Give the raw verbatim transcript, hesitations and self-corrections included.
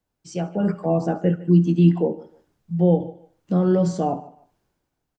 sia qualcosa per cui ti dico, boh, non lo so.